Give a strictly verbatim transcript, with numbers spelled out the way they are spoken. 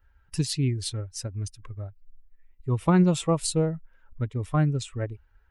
To see you, sir, said Mister Bogart. You'll find us rough, sir, but you'll find us ready.